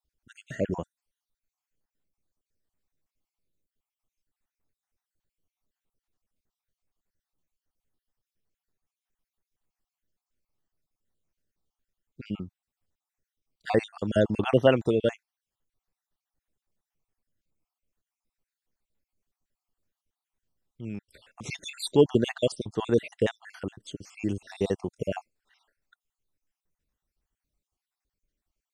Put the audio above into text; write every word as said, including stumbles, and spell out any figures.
حلوة. إمم. أيوه، ما الموبايل فعلًا بتبقى باينة. إمم. وفي تلسكوب هناك أصلًا في وادي الحيتان بيخلّيك تشوف فيه الحياة وبتاع.